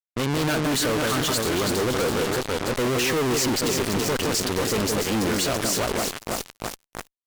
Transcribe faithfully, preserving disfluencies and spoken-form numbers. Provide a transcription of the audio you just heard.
They may not do so consciously and deliberately, but they will surely cease to give importance to the things that you yourself like.